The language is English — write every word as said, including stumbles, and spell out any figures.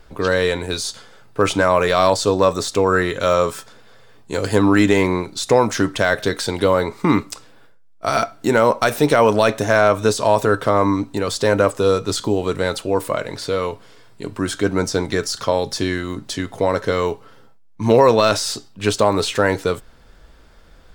Gray and his personality. I also love the story of, you know, him reading Stormtroop Tactics and going, hmm, uh, you know, I think I would like to have this author come, you know, stand up the, the School of Advanced Warfighting. So, you know, Bruce Goodmanson gets called to, to Quantico more or less just on the strength of